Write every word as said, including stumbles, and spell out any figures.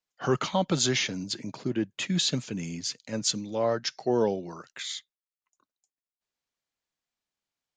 Her compositions included two symphonies and some large choral works.